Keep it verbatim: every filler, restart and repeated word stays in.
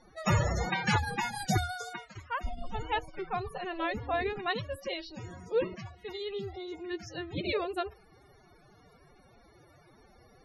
Hallo und herzlich willkommen zu einer neuen Folge Manifestation. Und für diejenigen, die mit äh, Video unseren